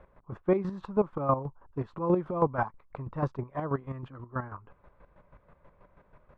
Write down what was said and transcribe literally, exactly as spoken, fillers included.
With faces to the foe, they slowly fell back, contesting every inch of ground.